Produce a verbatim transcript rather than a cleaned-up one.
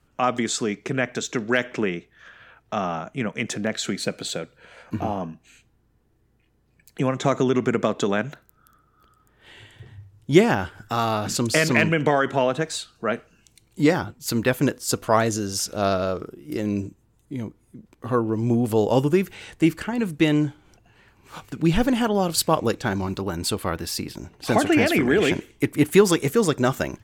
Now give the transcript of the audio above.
obviously connect us directly, uh, you know, into next week's episode. Mm-hmm. Um, you want to talk a little bit about Delenn? Yeah, uh, some and, some and Minbari politics, right? Yeah, some definite surprises uh, in you know her removal. Although they've they've kind of been, we haven't had a lot of spotlight time on Delenn so far this season. Hardly any, really. It, it feels like it feels like nothing.